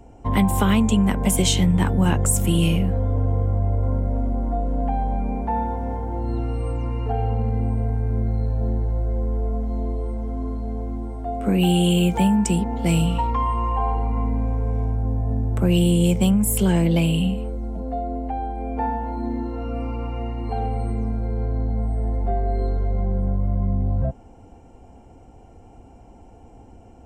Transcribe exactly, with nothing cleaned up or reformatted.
and finding that position that works for you. Breathing deeply, breathing slowly.